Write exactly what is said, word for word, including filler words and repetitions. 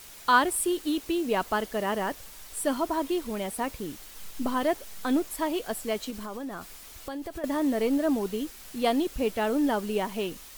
RCEP व्यापार करारात सहभागी होण्यासाठी भारत अनुत्साही असल्याची भावना पंतप्रधान नरेंद्र मोदी यांनी फेटाळून लावली आहे.